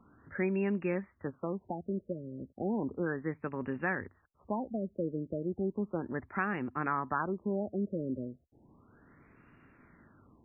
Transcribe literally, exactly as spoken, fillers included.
premium gifts to soul-stopping sales, and irresistible desserts. Start by saving thirty-three percent with Prime on all body care and candles.